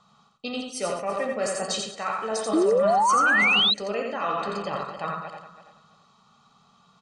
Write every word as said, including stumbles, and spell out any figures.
Iniziò proprio in questa città la sua formazione di pittore da autodidatta.